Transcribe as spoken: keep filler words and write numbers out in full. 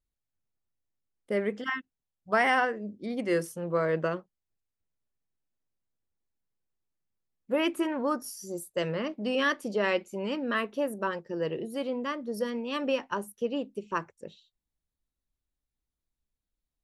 Tebrikler. Bayağı iyi gidiyorsun bu arada. Bretton Woods sistemi, dünya ticaretini merkez bankaları üzerinden düzenleyen bir askeri ittifaktır.